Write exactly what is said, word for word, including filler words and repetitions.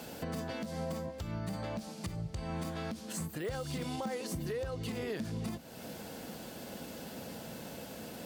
Стрелки мои, стрелки,